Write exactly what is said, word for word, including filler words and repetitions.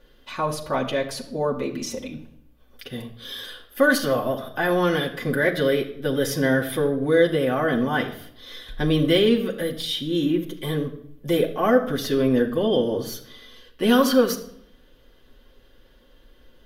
house projects or babysitting? Okay. First of all, I want to congratulate the listener for where they are in life. I mean, they've achieved and they are pursuing their goals. They also have